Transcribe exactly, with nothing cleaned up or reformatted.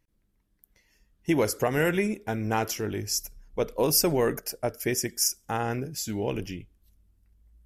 He was primarily a naturalist, but also worked at physics and zoology.